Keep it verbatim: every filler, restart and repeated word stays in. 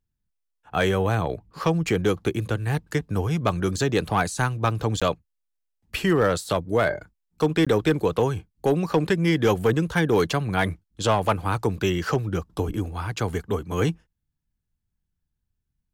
A O L không chuyển được từ Internet kết nối bằng đường dây điện thoại sang băng thông rộng. Pure Software, công ty đầu tiên của tôi, cũng không thích nghi được với những thay đổi trong ngành do văn hóa công ty không được tối ưu hóa cho việc đổi mới.